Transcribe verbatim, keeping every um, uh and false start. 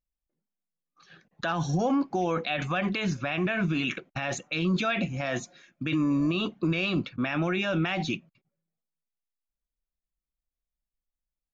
The home court advantage Vanderbilt has enjoyed has been nicknamed Memorial Magic.